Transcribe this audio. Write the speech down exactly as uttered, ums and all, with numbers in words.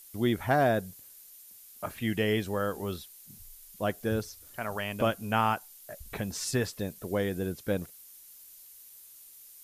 we've had a few days where it was like this, kind of random, but not consistent the way that it's been